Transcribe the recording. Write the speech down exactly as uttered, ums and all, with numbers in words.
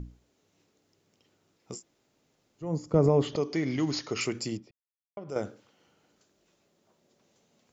Джон сказал, что ты Люська шутить, правда?